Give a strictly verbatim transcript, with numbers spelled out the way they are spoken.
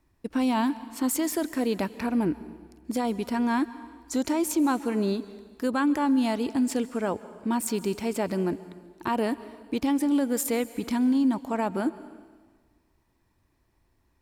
बिफाया सासे सोरखारि डाक्टारमोन, जाय बिथाङा जुथाइ सिमाफोरनि गोबां गामियारि ओनसोलफोराव मासि दैथायजादोंमोन, आरो बिथांजों लोगोसे बिथांनि नखराबो।